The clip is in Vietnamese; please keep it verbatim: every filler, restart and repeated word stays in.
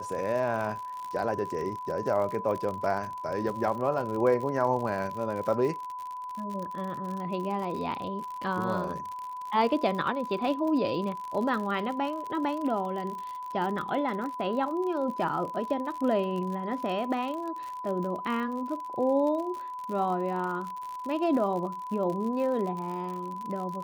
sẽ uh, trả lại cho chị, chở cho cái tô cho người ta. Tại vòng vòng đó là người quen của nhau không à, nên là người ta biết. À, à, à, thì ra là vậy. Đúng Ờ, rồi. ê, cái chợ nổi này chị thấy thú vị nè. Ủa mà ngoài nó bán nó bán đồ là chợ nổi là nó sẽ giống như chợ ở trên đất liền, là nó sẽ bán từ đồ ăn, thức uống, rồi ờ, mấy cái đồ vật dụng như là đồ vật